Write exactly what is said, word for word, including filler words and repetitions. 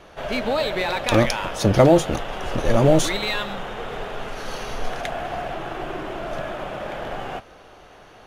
Y vuelve a la carga. No, centramos, no, no llegamos. William.